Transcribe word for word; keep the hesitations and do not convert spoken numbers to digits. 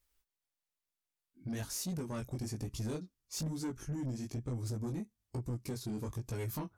Merci d'avoir écouté cet épisode. S'il vous a plu, n'hésitez pas à vous abonner au podcast de Voir que t'arrives fin